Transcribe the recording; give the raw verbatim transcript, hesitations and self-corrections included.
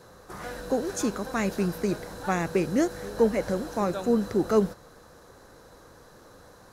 Cũng chỉ có vài bình xịt và bể nước cùng hệ thống vòi phun thủ công.